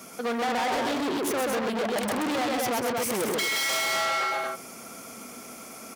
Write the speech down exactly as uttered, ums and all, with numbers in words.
ರಾಜದೇವಿ ಉತ್ಸವದೊಂದಿಗೆ ಅದ್ದೂರಿಯಾಗಿ ಸ್ವಾಗತಿಸಿದರು.